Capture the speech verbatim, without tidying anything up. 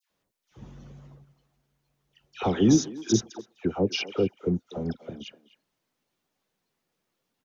Paris ist die Hauptstadt von Frankreich.